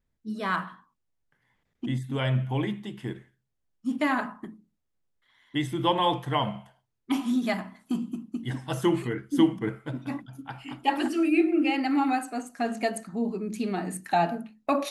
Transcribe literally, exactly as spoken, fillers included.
Ja, Bist du ein Politiker? ja, Bist du Donald Trump? ja. Ja, super, super. Ich habe zum Üben gerne mal was, was ganz, ganz hoch im Thema ist gerade.